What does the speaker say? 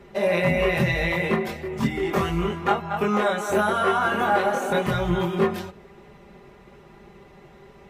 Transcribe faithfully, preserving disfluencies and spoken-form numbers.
जीवन अपना सारा सनम